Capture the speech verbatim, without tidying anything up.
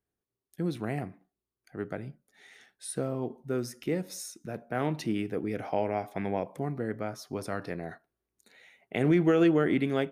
It was RAM, everybody. So those gifts, that bounty that we had hauled off on the Wild Thornberry bus was our dinner. And we really were eating like